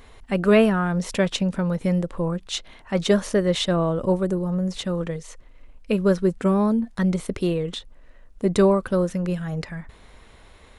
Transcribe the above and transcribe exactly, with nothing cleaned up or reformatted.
A grey arm stretching from within the porch adjusted a shawl over the woman's shoulders. It was withdrawn and disappeared, the door closing behind her.